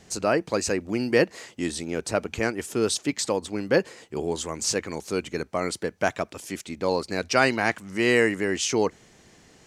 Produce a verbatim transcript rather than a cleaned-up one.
today. Place a win bet using your tab account. Your first fixed odds win bet. Your horse runs second or third. You get a bonus bet back up to fifty dollars. Now, J Mac, very, very short.